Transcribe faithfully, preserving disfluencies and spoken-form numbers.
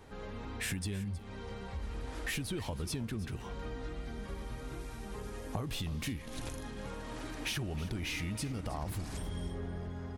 时间是最好的见证者，而品质是我们对时间的答复。